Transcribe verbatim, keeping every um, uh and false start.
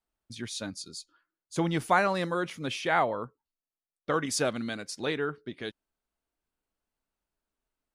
your senses. So when you finally emerge from the shower thirty-seven minutes later, because